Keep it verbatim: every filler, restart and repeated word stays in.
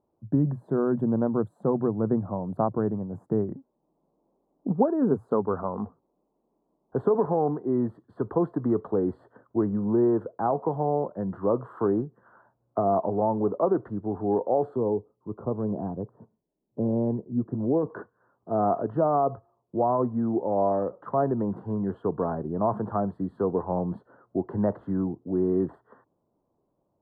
big surge in the number of sober living homes operating in the state. What is a sober home? A sober home is supposed to be a place where you live alcohol and drug-free, uh, along with other people who are also recovering addicts, and you can work uh, a job while you are trying to maintain your sobriety. And oftentimes these sober homes will connect you with